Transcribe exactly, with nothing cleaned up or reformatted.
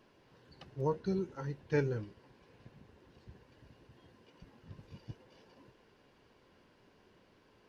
What'll I tell him?